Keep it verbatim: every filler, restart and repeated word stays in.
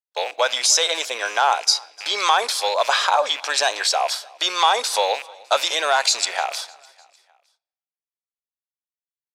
Whether you say anything or not, be mindful of how you present yourself. Be mindful of the interactions you have.